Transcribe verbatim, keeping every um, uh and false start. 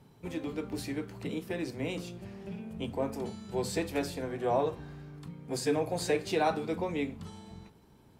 de dúvida possível, porque infelizmente, enquanto você estiver assistindo a videoaula, você não consegue tirar a dúvida comigo.